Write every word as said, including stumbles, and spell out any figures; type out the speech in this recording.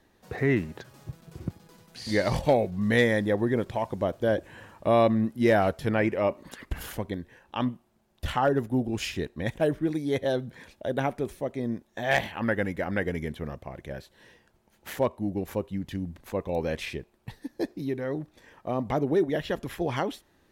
paid. Yeah. Oh man. Yeah, we're gonna talk about that. Um. Yeah. Tonight. Uh. Fucking. I'm tired of Google shit, man. I really have. I'd have to fucking. Eh, I'm not gonna. I'm not gonna get into it on our podcast. Fuck Google. Fuck YouTube. Fuck all that shit. You know. Um. By the way, we actually have the full house